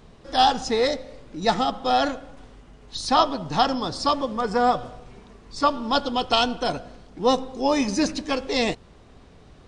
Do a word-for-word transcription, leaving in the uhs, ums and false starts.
प्रकार से यहाँ पर सब धर्म, सब मजहब, सब मत मतांतर वह को एग्जिस्ट करते हैं।